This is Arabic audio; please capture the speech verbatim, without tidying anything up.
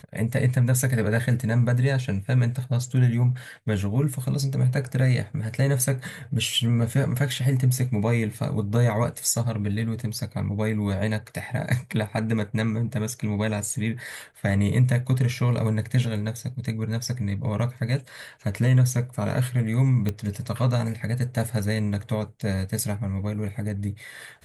انت انت بنفسك هتبقى داخل تنام بدري عشان فاهم انت خلاص طول اليوم مشغول، فخلاص انت محتاج تريح. هتلاقي نفسك مش ما في- ما فيكش حيل تمسك موبايل ف... وتضيع وقت في السهر بالليل وتمسك على الموبايل وعينك تحرقك لحد ما تنام انت ماسك الموبايل على السرير. فيعني انت كتر الشغل او انك تشغل نفسك وتجبر نفسك ان يبقى وراك حاجات، هتلاقي نفسك على اخر اليوم بت... بتتغاضى عن الحاجات التافهة زي انك تقعد ت- تسرح مع الموبايل والحاجات دي.